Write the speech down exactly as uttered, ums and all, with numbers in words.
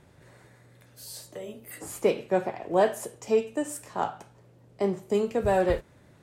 Steak. Steak. Okay. Let's take this cup and think about it